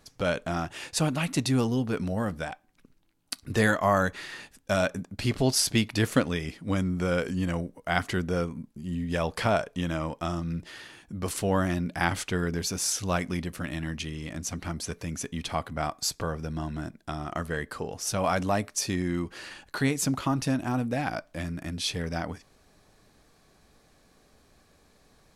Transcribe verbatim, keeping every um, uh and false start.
But uh, so I'd like to do a little bit more of that. There are uh, people speak differently when the, you know, after the, you yell cut, you know, um, before and after there's a slightly different energy. And sometimes the things that you talk about spur of the moment uh, are very cool. So I'd like to create some content out of that and, and share that with you.